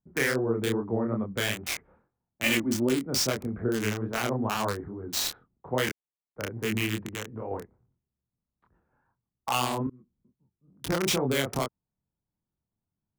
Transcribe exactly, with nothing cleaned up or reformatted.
there where they were going on the bench, and it was late in the second period, and it was Adam Lowry who was quite that they needed to get going. Um, Kevin Cheveldayoff talked